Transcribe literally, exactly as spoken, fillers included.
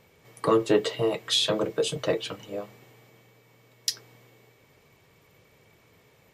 Going to the text, I'm going to put some text on here.